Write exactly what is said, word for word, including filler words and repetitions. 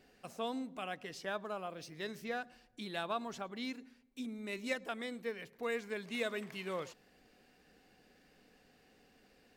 razón para que se abra la residencia y la vamos a abrir inmediatamente después del día veintidós.